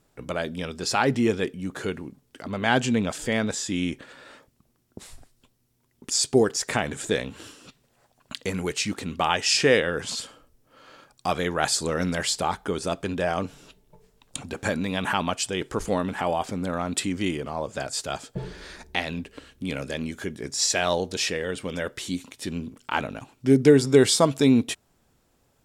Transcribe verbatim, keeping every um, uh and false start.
But I, you know, this idea that you could, I'm imagining a fantasy sports kind of thing in which you can buy shares of a wrestler and their stock goes up and down depending on how much they perform and how often they're on T V and all of that stuff. And, you know, then you could sell the shares when they're peaked and I don't know. There's, there's something to